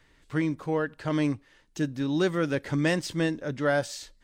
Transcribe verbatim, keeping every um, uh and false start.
Supreme Court coming to deliver the commencement address